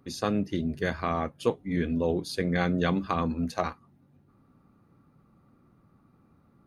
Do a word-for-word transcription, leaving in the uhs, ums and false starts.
新田嘅下竹園路成晏飲下午茶